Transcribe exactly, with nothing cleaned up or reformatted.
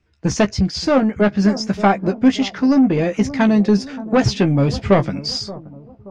The setting sun represents the fact that British Columbia is Canada's westernmost province.